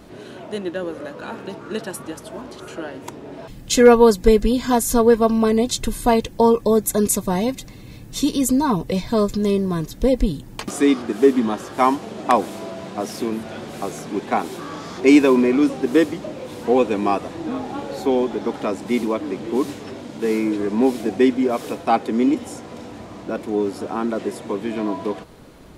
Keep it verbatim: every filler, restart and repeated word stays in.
Then the dad was like, ah, let us just what? Try. Chirabo's baby has, however, managed to fight all odds and survived. He is now a healthy nine months baby. He said the baby must come out as soon as we can. Either we may lose the baby or the mother. So the doctors did what they could. They removed the baby after thirty minutes. That was under the supervision of doctors.